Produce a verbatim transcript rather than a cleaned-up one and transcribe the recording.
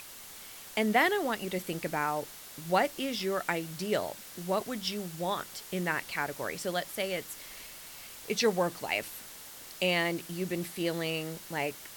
And then I want you to think about, what is your ideal? What would you want in that category? So let's say it's it's your work life, and you've been feeling like